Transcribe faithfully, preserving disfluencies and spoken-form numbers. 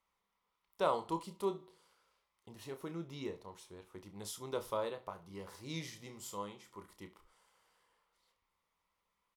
Então, estou aqui todo... Ainda por cima foi no dia, estão a perceber? Foi tipo na segunda-feira, pá, dia rijo de emoções, porque tipo...